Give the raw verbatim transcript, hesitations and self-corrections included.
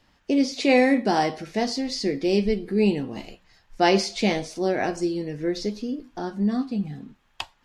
It is chaired by Professor Sir David Greenaway, Vice-Chancellor of the University of Nottingham.